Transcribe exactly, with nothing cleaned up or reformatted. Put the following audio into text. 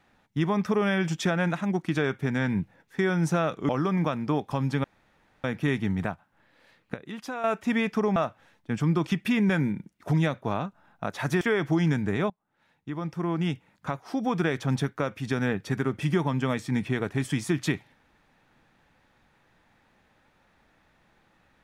이번 토론회를 주최하는 한국기자협회는 회원사 언론관도 검증할 계획입니다. 그러니까 일 차 티비 토론과 좀 더 깊이 있는 공약과 자제해 보이는데요. 이번 토론이 각 후보들의 정책과 비전을 제대로 비교 검증할 수 있는 기회가 될 수 있을지